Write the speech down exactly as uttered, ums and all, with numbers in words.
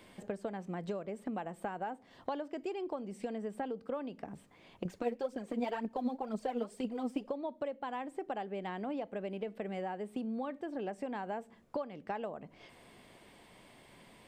las personas mayores, embarazadas o a los que tienen condiciones de salud crónicas. Expertos enseñarán cómo conocer los signos y cómo prepararse para el verano y a prevenir enfermedades y muertes relacionadas con el calor.